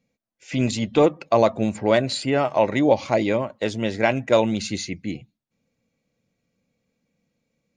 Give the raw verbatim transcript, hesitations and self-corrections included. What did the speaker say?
Fins i tot a la confluència, el riu Ohio és més gran que el Mississipí.